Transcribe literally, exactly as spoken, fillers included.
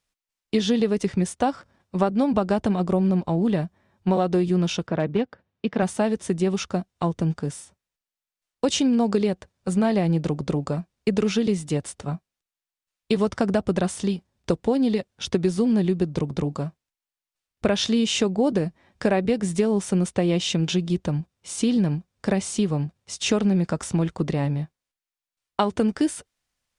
И жили в этих местах, в одном богатом огромном ауле, молодой юноша Карабек и красавица-девушка Алтынкыз. Очень много лет знали они друг друга и дружили с детства. И вот когда подросли, то поняли, что безумно любят друг друга. Прошли еще годы, Карабек сделался настоящим джигитом, сильным, красивым, с черными как смоль кудрями. Алтынкыз